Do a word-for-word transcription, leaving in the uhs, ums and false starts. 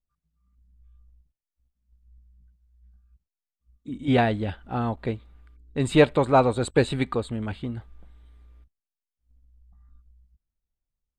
Y, y haya. Ah, ok. En ciertos lados específicos, me imagino.